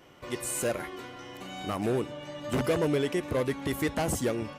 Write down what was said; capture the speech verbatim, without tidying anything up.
Gitzer, namun juga memiliki produktivitas yang